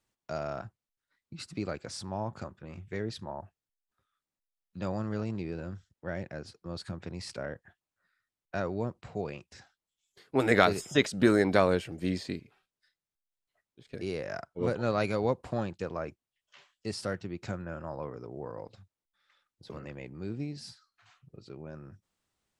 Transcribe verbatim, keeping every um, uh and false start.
uh, used to be like a small company, very small. No one really knew them, right? As most companies start. At what point? When they got six billion dollars from V C. Just kidding. Yeah, but no, like at what point did like it start to become known all over the world? Was it when they made movies? Was it when